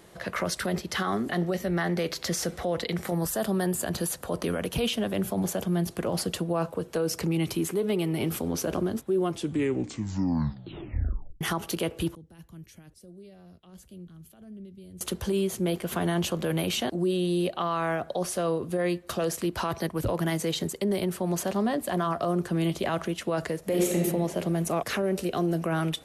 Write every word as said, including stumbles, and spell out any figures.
across twenty towns, and with a mandate to support informal settlements and to support the eradication of informal settlements, but also to work with those communities living in the informal settlements. We want to be able to help to get people back on track. So we are asking um, fellow Namibians to please make a financial donation. We are also very closely partnered with organizations in the informal settlements, and our own community outreach workers based in informal settlements are currently on the ground